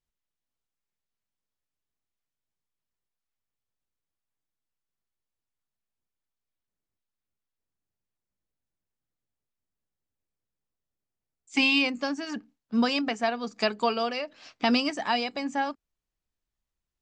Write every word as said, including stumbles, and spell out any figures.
Sí, entonces voy a empezar a buscar colores. También es, había pensado